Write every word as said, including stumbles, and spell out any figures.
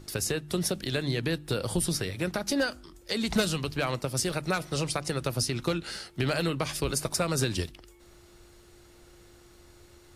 فساد تنسب الى نيابات خصوصيه. كان تعطينا اللي تنجم بالطبيعه من التفاصيل، خاطر نعرف تنجمش تعطينا التفاصيل الكل بما انه البحث والاستقصاء مازال جاري.